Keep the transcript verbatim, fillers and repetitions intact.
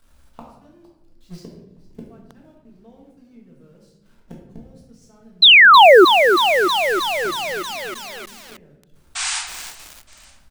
Husband, she says, if I cannot belong to the universe and cause the sun and moon